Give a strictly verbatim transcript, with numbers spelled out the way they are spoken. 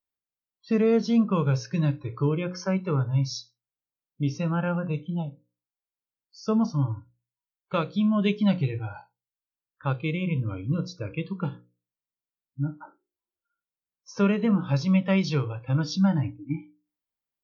プレイ人口が少なくて攻略サイトはないし、見せマラはできない。そもそも、課金もできなければ、かけれるのは命だけとか。ま、それでも始めた以上は楽しまないとね。